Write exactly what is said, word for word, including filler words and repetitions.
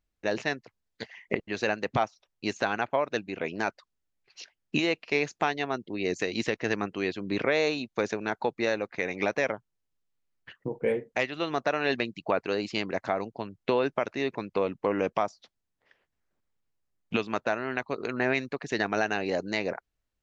era el centro. Ellos eran de Pasto y estaban a favor del virreinato y de que España mantuviese, y sé que se mantuviese un virrey y fuese una copia de lo que era Inglaterra. Ok. A ellos los mataron el veinticuatro de diciembre, acabaron con todo el partido y con todo el pueblo de Pasto. Los mataron en, una co- en un evento que se llama la Navidad Negra.